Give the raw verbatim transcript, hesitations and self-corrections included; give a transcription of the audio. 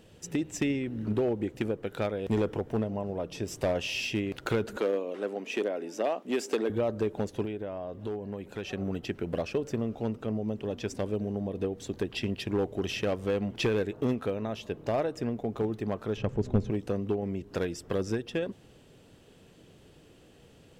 Investiții, două obiective pe care ni le propunem anul acesta și cred că le vom și realiza. Este legat de construirea două noi creșe în municipiul Brașov, ținând cont că în momentul acesta avem un număr de opt sute cinci locuri și avem cereri încă în așteptare, ținând cont că ultima creșă a fost construită în două mii treisprezece.